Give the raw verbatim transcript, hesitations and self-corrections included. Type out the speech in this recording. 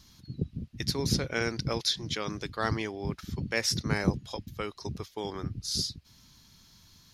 It also earned Elton John the Grammy Award for Best Male Pop Vocal Performance.